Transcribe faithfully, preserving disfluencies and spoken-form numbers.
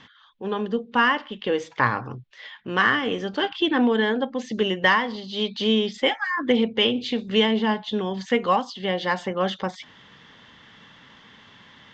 o nome do parque que eu estava. Mas eu tô aqui namorando a possibilidade de, de, sei lá, de repente viajar de novo. Você gosta de viajar? Você gosta de passear?